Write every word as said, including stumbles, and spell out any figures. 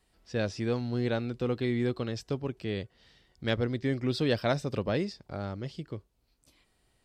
O sea, ha sido muy grande todo lo que he vivido con esto porque me ha permitido incluso viajar hasta otro país, a México.